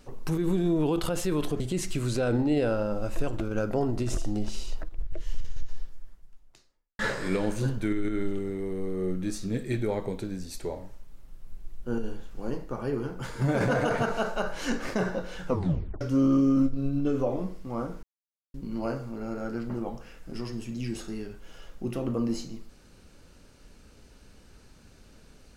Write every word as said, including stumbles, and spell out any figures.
Pouvez-vous retracer votre piqué, ce qui vous a amené à, à faire de la bande dessinée? L'envie de dessiner et de raconter des histoires. Euh, ouais, pareil, ouais. De neuf ans, ouais. Ouais, à l'âge de neuf ans. Un jour, je me suis dit que je serais auteur de bande dessinée.